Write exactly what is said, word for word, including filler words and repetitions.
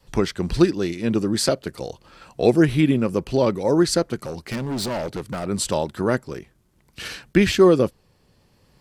Push completely into the receptacle. Overheating of the plug or receptacle can result if not installed correctly. Be sure the